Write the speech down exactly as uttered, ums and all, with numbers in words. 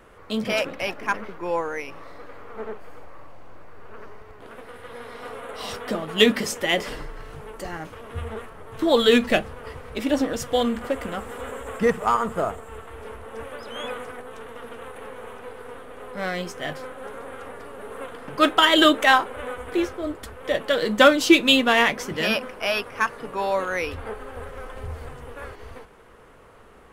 Pick a category. Oh god, Luca's dead. Damn. Poor Luca. If he doesn't respond quick enough. Give answer. Oh, he's dead. Goodbye, Luca. Please don't, don't, don't shoot me by accident. Pick a category.